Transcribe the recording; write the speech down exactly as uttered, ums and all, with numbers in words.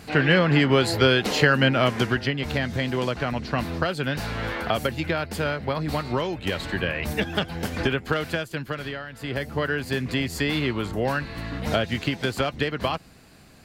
Afternoon, he was the chairman of the Virginia campaign to elect Donald Trump president, uh, but he got, uh, well, he went rogue yesterday. Did a protest in front of the R N C headquarters in D C He was warned, uh, if you keep this up, David Botz.